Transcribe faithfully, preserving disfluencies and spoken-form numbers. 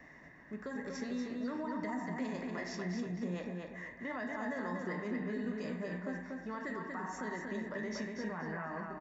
Because actually no one does that, but she did that. Then my father was like, when he look at her, because he wanted to pass her the thing, but then she turned around.